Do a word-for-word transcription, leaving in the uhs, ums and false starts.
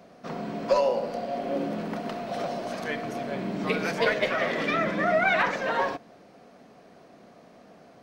Oh! Si vede, si vede.